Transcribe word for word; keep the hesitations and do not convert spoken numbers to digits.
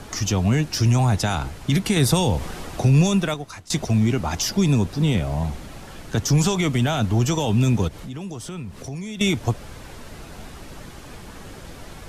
규정을 준용하자 이렇게 해서 공무원들하고 같이 공휴일을 맞추고 있는 것뿐이에요. 그러니까 중소기업이나 노조가 없는 곳 이런 곳은 공휴일이 법